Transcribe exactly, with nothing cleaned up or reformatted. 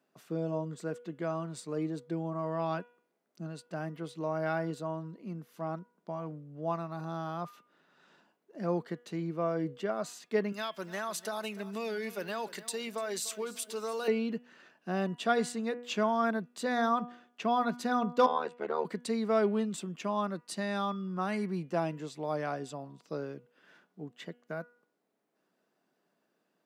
furlongs left to go, and this leader's doing all right. And it's Dangerous Liaison in front by one and a half. El Cativo just getting up and now starting to move, and El Cativo swoops to the lead and chasing it, Chinatown. Chinatown dies, but El Cativo wins from Chinatown. Maybe Dangerous Liaison third. We'll check that